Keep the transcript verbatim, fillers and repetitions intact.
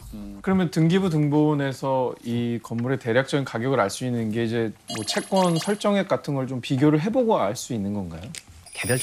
음. 그러면 등기부 등본에서 이 건물의 대략적인 가격을 알 수 있는 게 이제 뭐 채권 설정액 같은 걸 좀 비교를 해보고 알 수 있는 건가요?